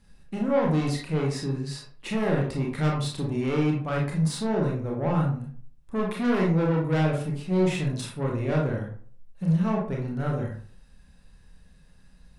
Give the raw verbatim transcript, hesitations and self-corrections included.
In all these cases, charity comes to the aid by consoling the one, procuring little gratifications for the other, and helping another.